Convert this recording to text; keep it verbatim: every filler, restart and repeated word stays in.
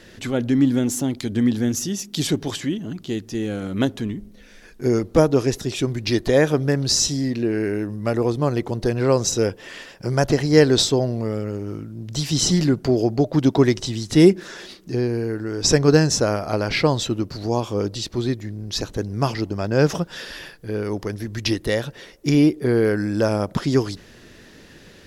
Culturel deux mille vingt-cinq deux mille vingt-six qui se poursuit, hein, qui a été euh, maintenu. Euh, pas de restrictions budgétaires, même si le, malheureusement les contingences matérielles sont euh, difficiles pour beaucoup de collectivités. Euh, le Saint-Gaudens a, a la chance de pouvoir euh, disposer d'une certaine marge de manœuvre euh, au point de vue budgétaire et euh, la priorité.